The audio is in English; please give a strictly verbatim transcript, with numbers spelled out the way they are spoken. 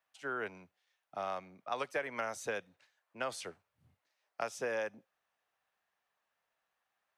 And um, I looked at him and I said, no, sir. I said,